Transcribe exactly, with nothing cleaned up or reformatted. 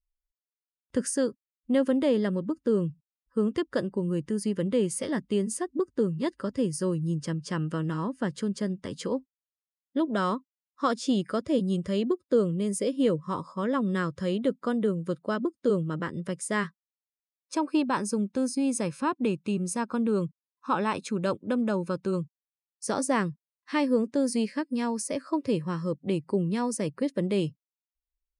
Thực sự, nếu vấn đề là một bức tường, hướng tiếp cận của người tư duy vấn đề sẽ là tiến sát bức tường nhất có thể rồi nhìn chằm chằm vào nó và chôn chân tại chỗ. Lúc đó, họ chỉ có thể nhìn thấy bức tường nên dễ hiểu họ khó lòng nào thấy được con đường vượt qua bức tường mà bạn vạch ra. Trong khi bạn dùng tư duy giải pháp để tìm ra con đường, họ lại chủ động đâm đầu vào tường. Rõ ràng, hai hướng tư duy khác nhau sẽ không thể hòa hợp để cùng nhau giải quyết vấn đề.